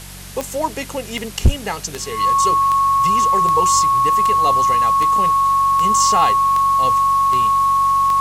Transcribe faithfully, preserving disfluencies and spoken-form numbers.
before Bitcoin even came down to this area. And so these are the most significant levels right now. Bitcoin inside of a